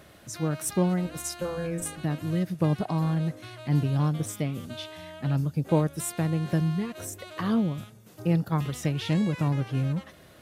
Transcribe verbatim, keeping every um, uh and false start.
as we're exploring the stories that live both on and beyond the stage. And I'm looking forward to spending the next hour in conversation with all of you.